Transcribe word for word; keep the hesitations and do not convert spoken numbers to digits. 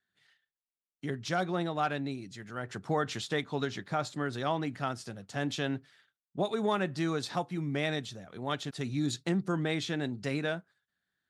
You're juggling a lot of needs. Your direct reports, your stakeholders, your customers, they all need constant attention. What we want to do is help you manage that. We want you to use information and data